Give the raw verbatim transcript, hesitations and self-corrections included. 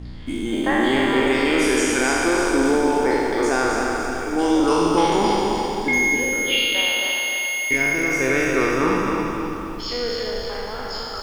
Y bienvenidos a Estrato, tuvo, o sea, montó un poco de los eventos, ¿no?